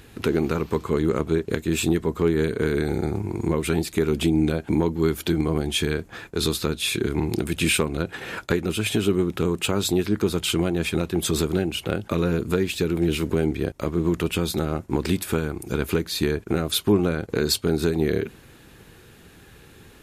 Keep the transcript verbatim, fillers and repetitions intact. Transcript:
ten dar pokoju, aby jakieś niepokoje małżeńskie, rodzinne mogły w tym momencie zostać wyciszone, a jednocześnie, żeby był to czas nie tylko zatrzymania się na tym, co zewnętrzne, ale wejścia również w głębie, aby był to czas na modlitwę, refleksję, na wspólne spędzenie